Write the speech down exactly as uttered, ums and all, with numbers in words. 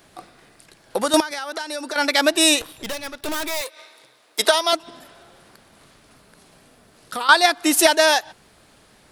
ඔබතුමාගේ අවධානය යොමු කරන්න කැමති ඉතින් ඔබතුමාගේ ඊටමත් කාලයක් තිස්සේ අද